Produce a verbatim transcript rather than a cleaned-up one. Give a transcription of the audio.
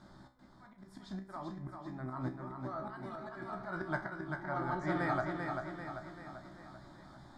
decision ಇದ್ರೆ ಅವ್ರಿಗೆ ಬಿಡ್ತೀನಿ ನಾನು ನಾನು ಲೆಕ್ಕ ಕರೆದಿಲ್ಲ ಕರೆದಿಲ್ಲ ಇಲ್ಲ ಇಲ್ಲ ಇಲ್ಲ ಇಲ್ಲ ಇಲ್ಲ ಇಲ್ಲ